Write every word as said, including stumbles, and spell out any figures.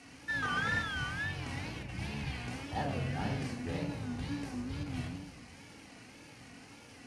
Have a nice day.